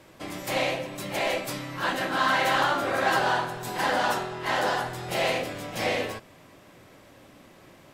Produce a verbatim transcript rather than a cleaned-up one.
Hey, hey, under my umbrella, Ella, Ella, hey, hey.